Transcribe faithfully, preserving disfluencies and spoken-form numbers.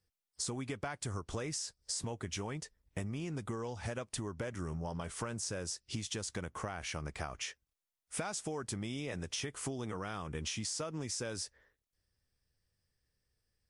So we get back to her place, smoke a joint, and me and the girl head up to her bedroom while my friend says he's just gonna crash on the couch. Fast forward to me and the chick fooling around, and she suddenly says,